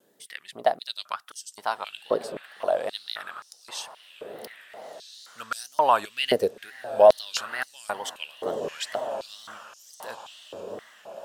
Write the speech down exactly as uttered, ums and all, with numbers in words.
systeemissä. Mitä, mitä tapahtuu, jos niitä alkaa niin olemaan enemmän ja enemmän pois? No mehän ollaan jo menetetty valtaosa meidän vaelluskalakannoista.